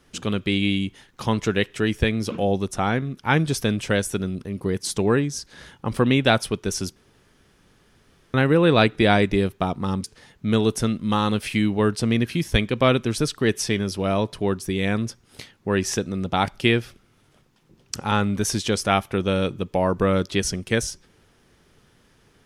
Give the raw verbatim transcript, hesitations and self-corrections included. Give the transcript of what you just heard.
there's going to be contradictory things all the time. I'm just interested in, in great stories. And for me, that's what this is. And I really like the idea of Batman's militant man of few words. I mean, if you think about it, there's this great scene as well towards the end where he's sitting in the Batcave. And this is just after the, the Barbara Jason kiss.